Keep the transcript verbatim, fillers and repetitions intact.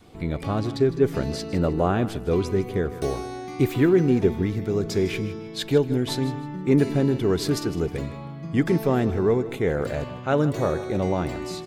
making a positive difference in the lives of those they care for. If you're in need of rehabilitation, skilled nursing, independent or assisted living, you can find Heroic Care at Highland Park in Alliance.